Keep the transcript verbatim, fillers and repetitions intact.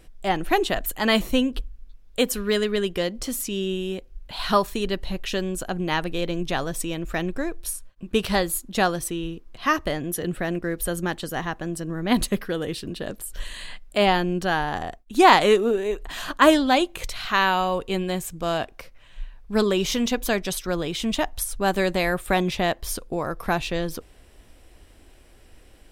and friendships. And I think it's really, really good to see healthy depictions of navigating jealousy in friend groups, because jealousy happens in friend groups as much as it happens in romantic relationships. And uh, yeah, it, it, I liked how in this book, relationships are just relationships, whether they're friendships or crushes.